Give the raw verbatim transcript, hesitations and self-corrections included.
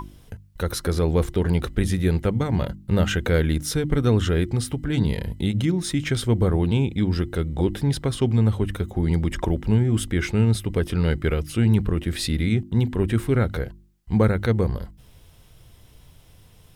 Как сказал во вторник президент Обама, наша коалиция продолжает наступление. ИГИЛ сейчас в обороне и уже как год не способна на хоть какую-нибудь крупную и успешную наступательную операцию ни против Сирии, ни против Ирака. Барак Обама.